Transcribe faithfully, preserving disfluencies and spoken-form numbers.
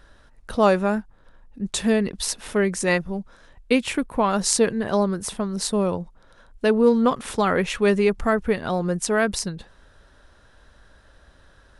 clover, and turnips, for example, each require certain elements from the soil. They will not flourish where the appropriate elements are absent.